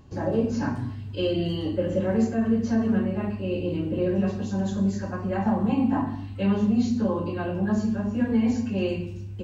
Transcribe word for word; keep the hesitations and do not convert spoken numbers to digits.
esta brecha, el, pero cerrar esta brecha de manera que el empleo de las personas con discapacidad aumenta. Hemos visto en algunas situaciones que